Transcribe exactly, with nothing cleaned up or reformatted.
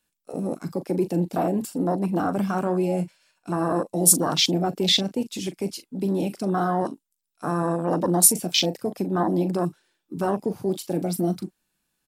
ako keby ten trend modných návrhárov je ozvlášňovať tie šaty. Čiže keď by niekto mal, lebo nosí sa všetko, keď mal niekto veľkú chuť trebárs na tú